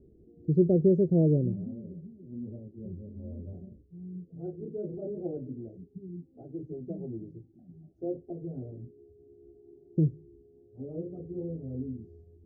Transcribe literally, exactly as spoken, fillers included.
কিছু পাখি আছে খাওয়া যায় না। পাখি তো একবারই খাওয়ার দিক নাই, পাখি চিন্তা কমে গেছে, সব পাখি হারাম। হালাল পাখি